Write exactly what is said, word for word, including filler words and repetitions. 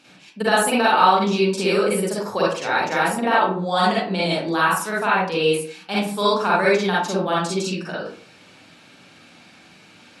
The best thing about Olive and June too is it's a quick dry. It dries in about one minute, lasts for five days, and full coverage in up to one to two coats.